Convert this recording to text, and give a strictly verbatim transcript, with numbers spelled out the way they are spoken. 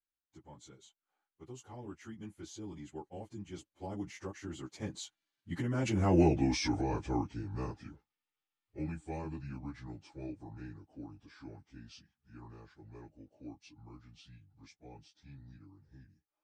DuPont says. But those cholera treatment facilities were often just plywood structures or tents. You can imagine how well those survived Hurricane Matthew. Only five of the original twelve remain, according to Sean Casey, the International Medical Corps Emergency Response Team Leader in Haiti.